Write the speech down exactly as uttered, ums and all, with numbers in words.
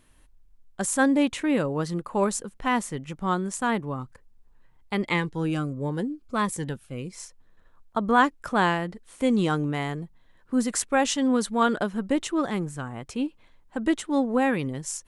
A Sunday trio was in course of passage upon the sidewalk. An ample young woman, placid of face, a black-clad, thin young man, whose expression was one of habitual anxiety, habitual wariness,